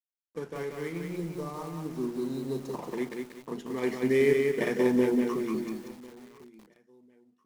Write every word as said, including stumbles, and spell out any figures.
Byddai rhain dda'n ddwyn y dydrig, ond wnaeth neb feddwl mewn pryd.